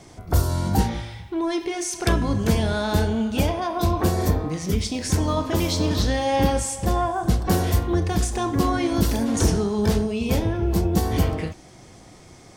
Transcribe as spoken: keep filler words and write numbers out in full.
Мой беспробудный ангел, без лишних слов и лишних жестов, мы так с тобою танцуем.